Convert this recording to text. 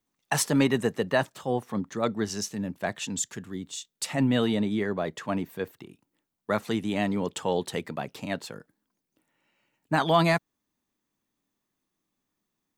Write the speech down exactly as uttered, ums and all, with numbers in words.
estimated that the death toll from drug-resistant infections could reach ten million a year by twenty fifty, roughly the annual toll taken by cancer. Not long after